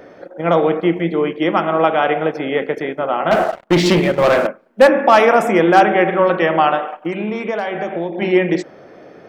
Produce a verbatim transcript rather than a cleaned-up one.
നിങ്ങളുടെ O T P ചോദിക്കുകയും അങ്ങനെയുള്ള കാര്യങ്ങൾ ചെയ്യുകയൊക്കെ ചെയ്യുന്നതാണ് ഫിഷിംഗ് എന്ന് പറയുന്നത്. ദെൻ പൈറസി, എല്ലാവരും കേട്ടിട്ടുള്ള ടേമാണ്. ഇല്ലീഗൽ ആയിട്ട് കോപ്പി ചെയ്യുകയും